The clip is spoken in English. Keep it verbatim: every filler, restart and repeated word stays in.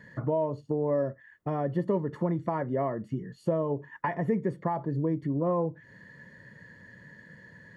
balls for uh, just over twenty-five yards here. So I, I think this prop is way too low.